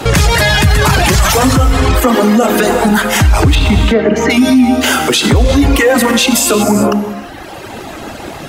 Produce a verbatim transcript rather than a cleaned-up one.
From a loving, I wish she'd care to see, but she only cares when she's so